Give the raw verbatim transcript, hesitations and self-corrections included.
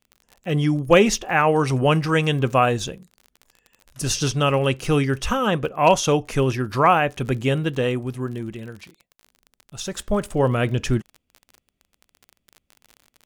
and you waste hours wondering and devising. This does not only kill your time, but also kills your drive to begin the day with renewed energy. A six point four magnitude